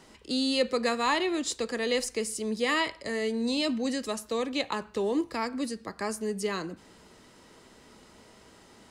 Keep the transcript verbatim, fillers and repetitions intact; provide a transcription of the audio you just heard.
И поговаривают, что королевская семья не будет в восторге о том, как будет показана Диана.